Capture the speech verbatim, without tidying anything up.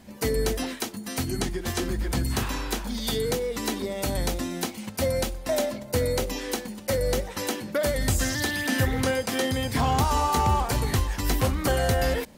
You're making it, you're making it. Yeah, yeah. Hey, hey, hey, hey. Baby, you're making it hard for me.